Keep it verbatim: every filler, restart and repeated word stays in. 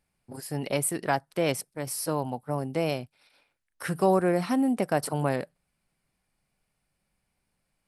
무슨 에스, 라떼, 에스프레소 뭐 그런 건데, 그거를 하는 데가 정말